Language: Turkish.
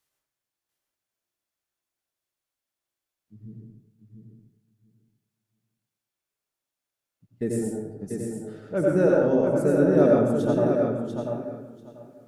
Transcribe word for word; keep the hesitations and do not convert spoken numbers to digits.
Kesin, kesin. Ya bir de o mesela dedi ya ben bu şarkı,